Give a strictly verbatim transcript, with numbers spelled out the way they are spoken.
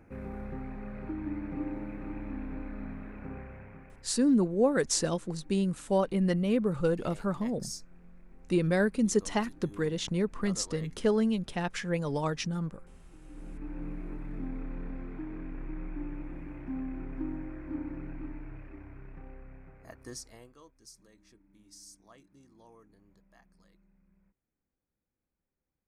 Soon the war itself was being fought in the neighborhood of her home. The Americans attacked the British near Princeton, killing and capturing a large number. At this angle, this leg should be slightly lower than the back leg.